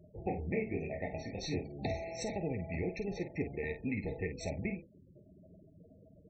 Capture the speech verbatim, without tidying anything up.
Por medio de la capacitación, sábado veintiocho de septiembre, Lidotel Sambil.